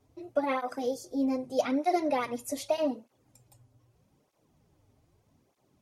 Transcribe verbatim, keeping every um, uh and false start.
brauche ich Ihnen die anderen gar nicht zu stellen.